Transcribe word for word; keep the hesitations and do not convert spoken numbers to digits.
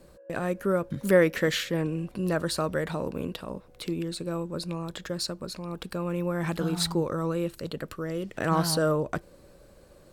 I grew up very Christian, never celebrated Halloween until two years ago. Wasn't allowed to dress up, wasn't allowed to go anywhere. I had to leave oh. school early if they did a parade. And wow. also, I